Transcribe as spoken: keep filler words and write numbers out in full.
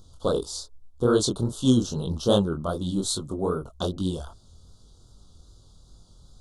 place, there is a confusion engendered by the use of the word idea.